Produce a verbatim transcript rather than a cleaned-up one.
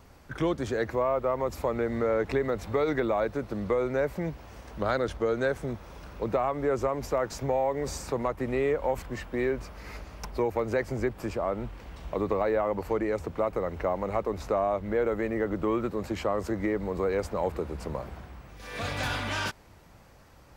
Klotig-Eck war damals von dem äh, Clemens Böll geleitet, dem Böll-Neffen, dem Heinrich Böll-Neffen. Und da haben wir samstags morgens zur Matinee oft gespielt, so von sechsundsiebzig an. Also drei Jahre bevor die erste Platte dann kam. Man hat uns da mehr oder weniger geduldet und uns die Chance gegeben, unsere ersten Auftritte zu machen.